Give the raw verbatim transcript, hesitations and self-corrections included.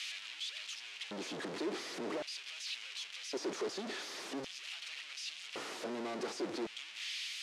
Difficulté. Donc là, cette fois-ci, ils disent attaque massive. On en a intercepté